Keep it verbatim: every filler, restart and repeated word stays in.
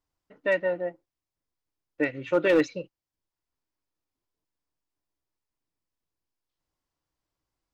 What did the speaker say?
对对对对，你说对了，信